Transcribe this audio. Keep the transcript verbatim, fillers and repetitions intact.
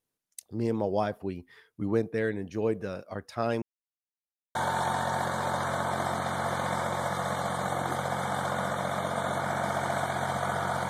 me and my wife, we we went there and enjoyed uh, our time.